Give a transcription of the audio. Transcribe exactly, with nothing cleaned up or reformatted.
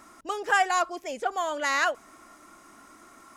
มึงเคยรอกูสี่ชั่วโมงแล้ว